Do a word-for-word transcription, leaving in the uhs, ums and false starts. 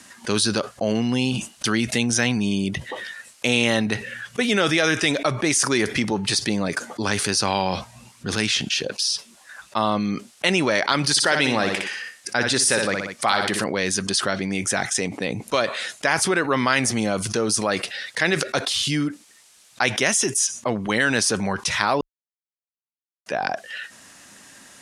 Those are the only three things I need. And, but you know, the other thing of basically of people just being like, life is all relationships. Um, anyway, I'm describing, describing like, like I just said like, like five different ways of describing the exact same thing, but that's what it reminds me of. Those like kind of acute, I guess it's awareness of mortality that